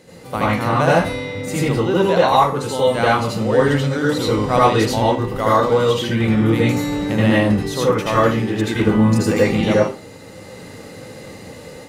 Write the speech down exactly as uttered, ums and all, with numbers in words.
Fine combat. Seems a little bit awkward to slow him down with some warriors in the group, so probably a small group of gargoyles shooting and moving, and then sort of charging to just be the wounds that they can eat up.